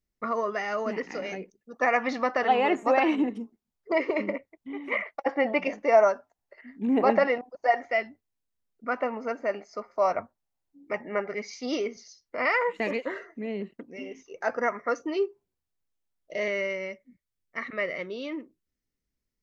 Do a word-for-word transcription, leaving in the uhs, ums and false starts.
ما هو بقى هو ده لأ السؤال، غي ما تعرفيش بطل غيّري الم بطل الم السؤال. إمم. خلاص ندّيكِ اختيارات، بطل المسلسل، بطل مسلسل الصفارة، ما ت ما تغشّيش، ها؟ مش هاغش ماشي. ماشي، أكرم حسني، آآ أحمد أمين